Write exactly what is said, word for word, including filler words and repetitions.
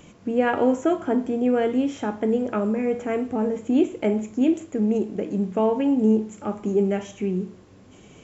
We are also continually sharpening our maritime policies and schemes to meet the evolving needs of the industry